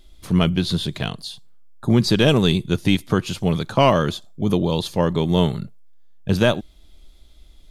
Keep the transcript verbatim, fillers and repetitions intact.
from my business accounts. Coincidentally, the thief purchased one of the cars with a Wells Fargo loan. As that